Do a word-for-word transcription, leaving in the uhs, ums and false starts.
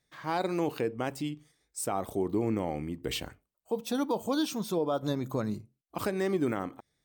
هر نوع خدمتی سرخورده و ناامید بشن. خب چرا با خودشون صحبت نمی کنی؟ آخه نمیدونم.